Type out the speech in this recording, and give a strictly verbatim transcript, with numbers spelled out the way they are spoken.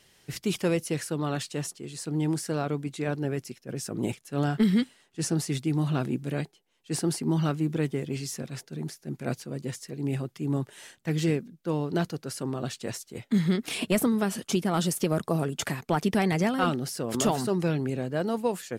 V týchto veciach som mala šťastie, že som nemusela robiť žiadne veci, ktoré som nechcela, mm-hmm. že som si vždy mohla vybrať, že som si mohla vybrať aj režiséra, s ktorým chcem pracovať a s celým jeho tímom. Takže to, na toto som mala šťastie. Mm-hmm. Ja som vás čítala, že ste workoholička. Platí to aj naďalej? Áno, som. V čom? Som veľmi rada. No vo všetkom.